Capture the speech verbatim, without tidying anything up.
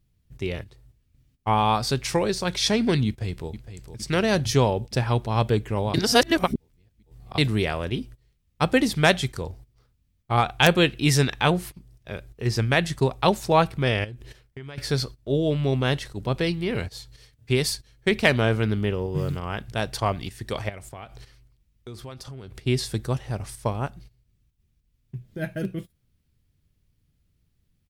at the end. Uh, so Troy's like, shame on you people. It's not our job to help Abed grow up. In reality, Abed is magical. Uh, Abed is an elf, uh, is a magical elf-like man who makes us all more magical by being near us. Pierce, who came over in the middle of the night, that time that you forgot how to fart. There was one time when Pierce forgot how to fart.